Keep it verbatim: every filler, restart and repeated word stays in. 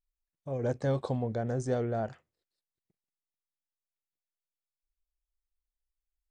Ahora tengo como ganas de hablar.